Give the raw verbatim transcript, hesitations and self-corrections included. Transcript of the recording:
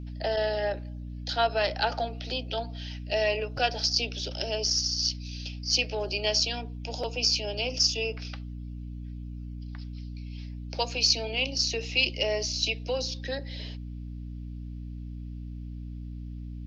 euh, travail accompli dans euh, le cadre sub, euh, subordination professionnelle se professionnelle se fait, euh, suppose que